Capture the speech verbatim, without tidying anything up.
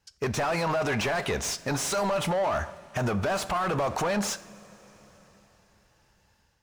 Italian leather jackets, and so much more. And the best part about Quince?